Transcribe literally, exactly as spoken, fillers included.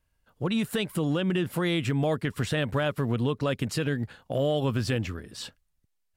What do you think the limited free agent market for Sam Bradford would look like considering all of his injuries?